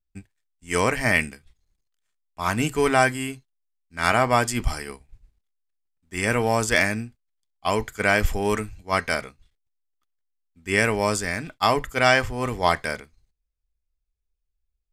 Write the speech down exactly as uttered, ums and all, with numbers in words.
Your hand. पानीको लागि नाराबाजी भयो। There was an outcry for water. There was an outcry for water.